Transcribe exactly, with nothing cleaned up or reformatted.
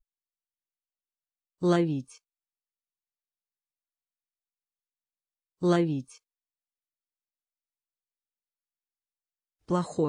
ловить, ловить, плохой,